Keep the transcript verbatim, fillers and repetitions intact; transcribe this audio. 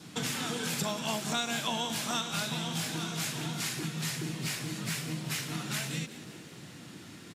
تا آخر عمر علی